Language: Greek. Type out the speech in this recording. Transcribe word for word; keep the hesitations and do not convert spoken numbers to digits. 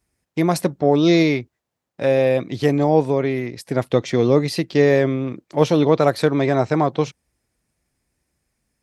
είμαστε πολύ ε, γενναιόδοροι στην αυτοαξιολόγηση και ε, όσο λιγότερα ξέρουμε για ένα θέμα, τόσο